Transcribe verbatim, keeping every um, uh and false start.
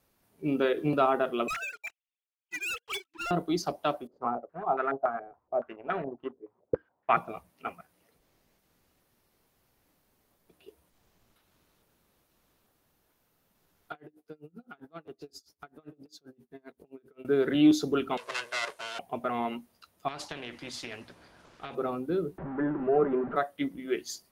இந்த இந்த ஆர்டர்ல போய் சப் டாபிக்ஸ்லாம் இருக்கும். அதெல்லாம் பார்த்தீங்கன்னா உங்களுக்கு பார்க்கலாம். நம்ம அடுத்து வந்து அட்வான்டேஜஸ் அட்வான்டேஜஸ் சொல்லிட்டு உங்களுக்கு வந்து ரீயூசபிள் காம்பனண்ட்டாக இருக்கும், அப்புறம் ஃபாஸ்ட் அண்ட் எஃபிஷியன்ட், அப்புறம் வந்து பில்ட் மோர் இன்ட்ராக்டிவ் யூஐஸ்.